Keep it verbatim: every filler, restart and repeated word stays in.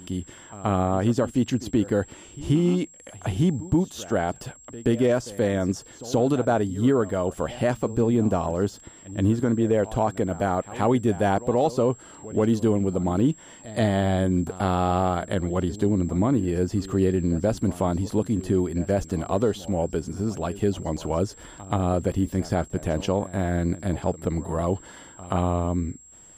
Uh, he's our featured speaker. He he bootstrapped Big Ass Fans, sold it about a year ago for half a billion dollars, and he's going to be there talking about how he did that, but also what he's doing with the money. And uh, and what he's doing with the money is he's created an investment fund. He's looking to invest in other small businesses like his once was uh, that he thinks have potential and, and help them grow. Um,